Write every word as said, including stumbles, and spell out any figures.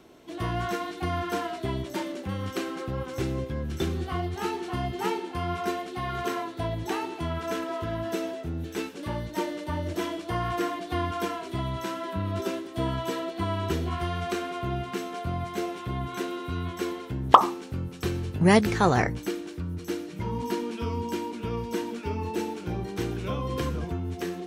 Red color.